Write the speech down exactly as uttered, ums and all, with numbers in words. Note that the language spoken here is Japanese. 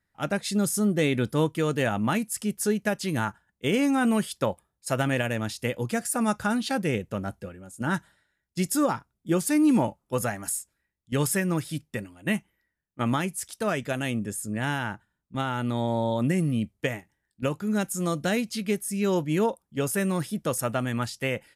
私の住んでいる東京では毎月ついたちが映画の日と定められまして、お客様感謝デーとなっておりますな。実は寄席にもございます。寄席の日ってのがね、まあ、毎月とはいかないんですが、まああの年に一遍ろくがつのだいいち月曜日を寄席の日と定めまして、